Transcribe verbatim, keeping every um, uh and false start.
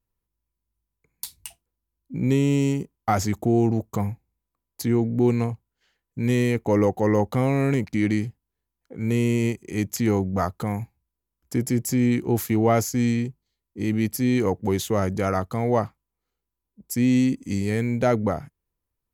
Ní àsìkò ooru kan tí ó gbóná, ní kọ̀lọ̀kọ̀lọ̀ kan ń rìn kiri ní etí ọgbà kan títí tí ó fi wá sí ibi tí ọ̀pọ̀ èso àjàrà kan wà tí ìyẹn ń dàgbà.